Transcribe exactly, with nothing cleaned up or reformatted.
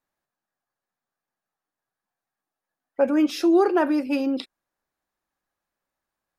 Rydw i'n siŵr na fydd hi'n